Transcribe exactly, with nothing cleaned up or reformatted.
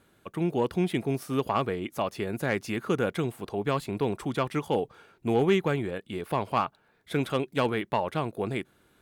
中国通讯公司华为早前在捷克的政府投标行动触礁之后，挪威官员也放话，声称要为保障国内